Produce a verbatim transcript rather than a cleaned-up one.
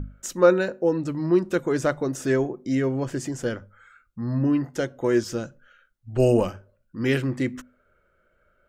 Semana onde muita coisa aconteceu e eu vou ser sincero, muita coisa boa, mesmo tipo